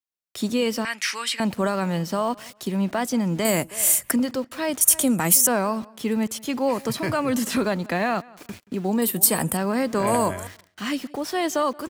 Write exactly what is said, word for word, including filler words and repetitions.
기계에서 한 두어 시간 돌아가면서 기름이 빠지는데 근데 또 프라이드 치킨 맛있어요. 기름에 튀기고 또 첨가물도 들어가니까요. 이 몸에 좋지 않다고 해도 아 이게 고소해서 끝